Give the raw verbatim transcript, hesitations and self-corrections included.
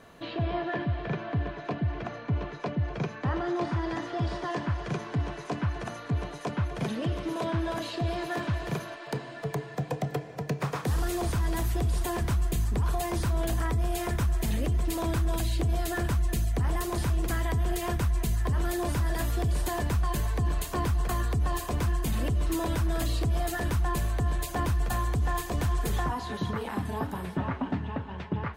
Me atrapan.